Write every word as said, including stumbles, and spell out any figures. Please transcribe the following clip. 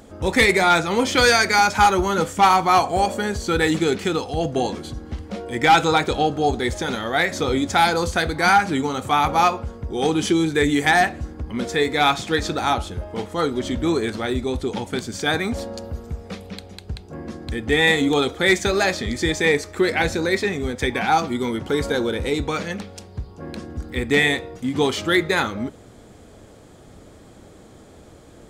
Okay guys, I'm gonna show y'all guys how to run a five out offense so that you can kill the all ballers. The guys that like the all ball with their center, alright? So you tired of those type of guys, or you want a five out with all the shooters that you had, I'm gonna take guys straight to the option. But first, what you do is, right, you go to offensive settings, and then you go to play selection. You see it says quick isolation, you're gonna take that out, you're gonna replace that with an A button, and then you go straight down.